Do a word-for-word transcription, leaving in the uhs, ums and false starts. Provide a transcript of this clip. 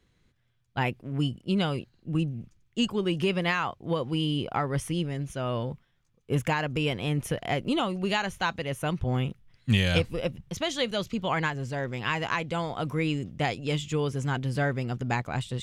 like we, you know, we equally giving out what we are receiving. So it's got to be an end to, uh, you know, we got to stop it at some point. Yeah. If, if, especially if those people are not deserving. I, I don't agree that Yes Jules is not deserving of the backlash that